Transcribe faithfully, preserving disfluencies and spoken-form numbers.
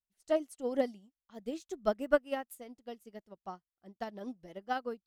Textile ಸ್ಟೋರಲ್ಲಿ ಅದೆಷ್ಟ್ ಬಗೆ ಬಗೆಯಾದ್ ಸೆಂಟ್‌ಗಳ್ ಸಿಗತ್ವಪ್ಪ ಅಂತ ನಂಗ್ ಬೆರಗಾಗೋಯ್ತು.